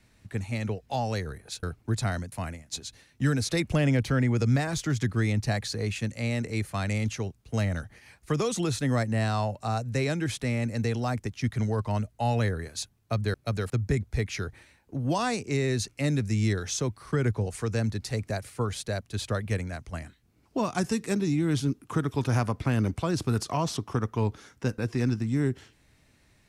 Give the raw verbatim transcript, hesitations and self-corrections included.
can handle all areas of retirement finances. You're an estate planning attorney with a master's degree in taxation and a financial planner. For those listening right now, uh, they understand and they like that you can work on all areas of their of their the big picture. Why is end of the year so critical for them to take that first step to start getting that plan? Well, I think end of the year isn't critical to have a plan in place, but it's also critical that at the end of the year,